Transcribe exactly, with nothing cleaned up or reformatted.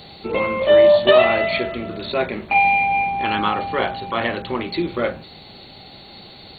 One, three, slide, shifting to the second, and I'm out of frets. If I had a twenty-two fret